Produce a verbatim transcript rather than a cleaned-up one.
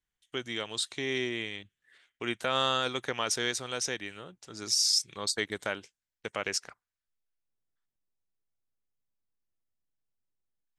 Pues digamos que ahorita lo que más se ve son las series, ¿no? Entonces, no sé qué tal te parezca.